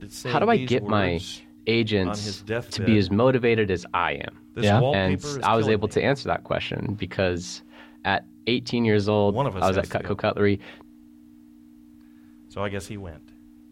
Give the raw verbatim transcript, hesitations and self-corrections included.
How do I get my agents to be as motivated as I am? Yeah. And I was able to answer that question because at eighteen years old, I was at Cutco Cutlery. So I guess he went.